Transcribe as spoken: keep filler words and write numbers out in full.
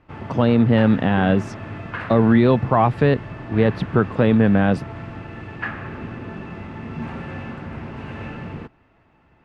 proclaim him as a real prophet. We had to proclaim him as